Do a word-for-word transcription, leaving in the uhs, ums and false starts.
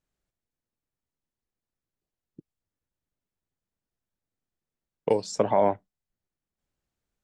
هو الصراحة اه